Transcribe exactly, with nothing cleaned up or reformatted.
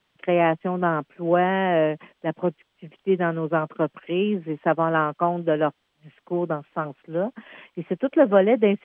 création d'emplois, euh, la productivité dans nos entreprises, et ça va à l'encontre de leur discours dans ce sens-là. Et c'est tout le volet d'incitation